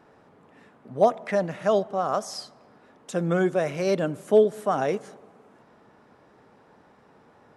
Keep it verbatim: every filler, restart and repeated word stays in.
What can help us to move ahead in full faith